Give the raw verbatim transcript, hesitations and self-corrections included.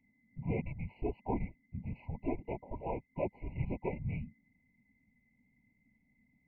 জানি বিশ্বাস করে যে সুজার এখন আর কাছে এলাকায় নেই।